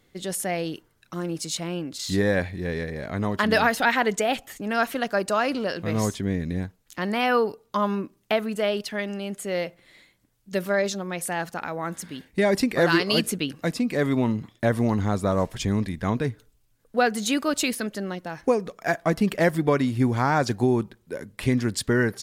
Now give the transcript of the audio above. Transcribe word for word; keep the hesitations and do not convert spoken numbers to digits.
They just say, I need to change. Yeah, yeah, yeah, yeah. I know what you and mean. And I, I had a death, you know, I feel like I died a little bit. I know what you mean, yeah. And now I'm every day turning into the version of myself that I want to be. Yeah, I think every, I need I, to be. I think everyone everyone has that opportunity, don't they? Well, did you go through something like that? Well, I think everybody who has a good uh, kindred spirit